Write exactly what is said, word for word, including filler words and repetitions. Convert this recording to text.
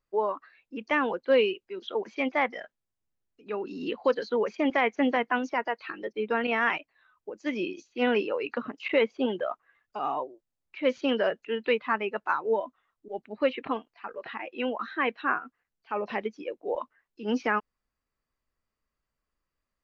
我一旦我对比如说我现在的友谊，或者是我现在正在当下在谈的这一段恋爱，我自己心里有一个很确信的呃确信的就是对他的一个把握，我不会去碰塔罗牌，因为我害怕塔罗牌的结果影响